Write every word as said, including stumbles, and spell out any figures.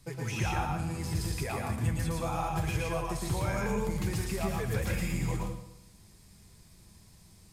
Už žádný zisky, aby Němcová držela ty svoje lupy, a vyvedej ho.